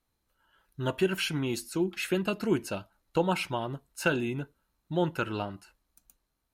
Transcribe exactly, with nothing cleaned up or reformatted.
Na pierwszym miejscu Święta Trójca, Tomasz Mann, Celine, Montherlant.